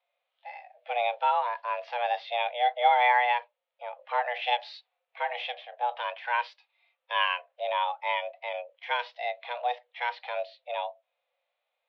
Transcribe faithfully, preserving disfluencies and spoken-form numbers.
putting a bow on, on some of this, you know, your, your area, you know, partnerships, partnerships are built on trust, uh, you know, and, and trust, it come with trust comes, you know,